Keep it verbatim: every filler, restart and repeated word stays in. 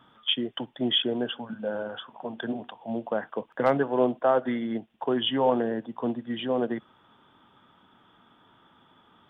tutti insieme sul, sul contenuto. Comunque ecco, grande volontà di coesione, di condivisione dei